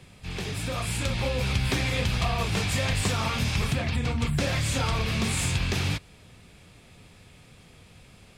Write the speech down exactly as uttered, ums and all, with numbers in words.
It's the simple fear of rejection, reflecting on reflections.